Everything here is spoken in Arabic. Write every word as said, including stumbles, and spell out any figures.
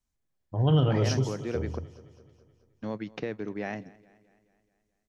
ما هو انا أنا احيانا بشوف. جوارديولا بيكون ان هو بيكابر وبيعاند.